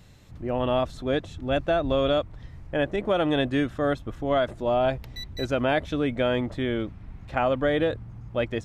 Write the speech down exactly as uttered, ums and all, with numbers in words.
the on off switch, let that load up. And I think what I'm going to do first before I fly is I'm actually going to calibrate it like they